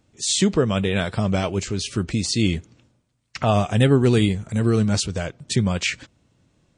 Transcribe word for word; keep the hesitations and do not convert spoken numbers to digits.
Super Monday Night Combat, which was for P C. Uh, I never really, I never really messed with that too much.